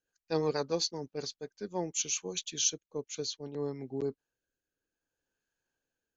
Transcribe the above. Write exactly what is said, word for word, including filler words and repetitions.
Tę radosną perspektywą przyszłości szybko przesłoniły mgły.